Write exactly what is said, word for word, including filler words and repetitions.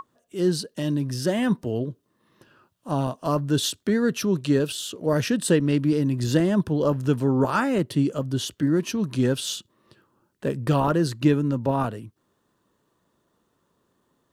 is an example uh, of the spiritual gifts, or I should say maybe an example of the variety of the spiritual gifts that God has given the body.